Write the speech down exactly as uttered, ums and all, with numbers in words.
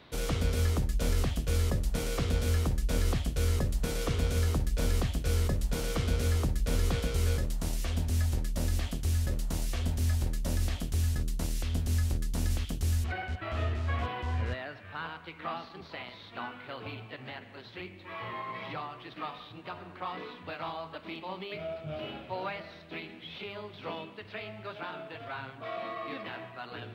Cross and Sandstock, Hill Heath and Medford Street, George's Cross and Govan Cross, where all the people meet. West Street, Shields Road, the train goes round and round. You never live